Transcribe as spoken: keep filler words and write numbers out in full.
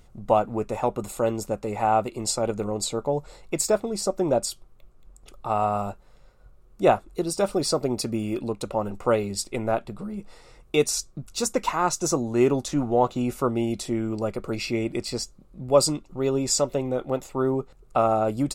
but with the help of the friends that they have inside of their own circle, it's definitely something that's, uh, yeah, it is definitely something to be looked upon and praised in that degree. It's just the cast is a little too wonky for me to, like, appreciate. It just wasn't really something that went through. Uh, Yuta